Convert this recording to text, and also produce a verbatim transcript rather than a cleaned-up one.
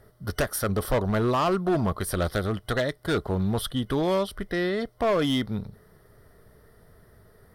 The Text and the Form è l'album, questa è la title track con Mosquito ospite, e poi